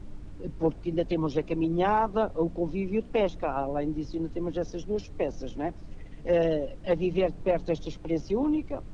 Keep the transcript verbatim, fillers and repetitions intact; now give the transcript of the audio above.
porque ainda temos a caminhada, o convívio de pesca, além disso ainda temos essas duas peças, não é? Uh, a viver de perto esta experiência única,